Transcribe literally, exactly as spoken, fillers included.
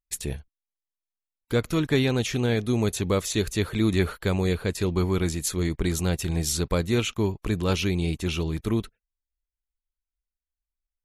Как только я начинаю думать обо всех тех людях, кому я хотел бы выразить свою признательность за поддержку, предложение и тяжелый труд,